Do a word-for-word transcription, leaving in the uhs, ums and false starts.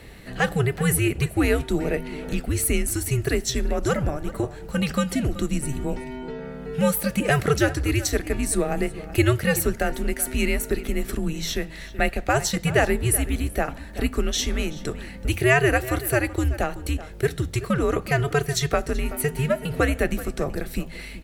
alcune poesie di cui è autore, il cui senso si intreccia in modo armonico con il contenuto visivo. Mostrati è un progetto di ricerca visuale che non crea soltanto un'experience per chi ne fruisce, ma è capace di dare visibilità, riconoscimento, di creare e rafforzare contatti per tutti coloro che hanno partecipato all'iniziativa in qualità di fotografi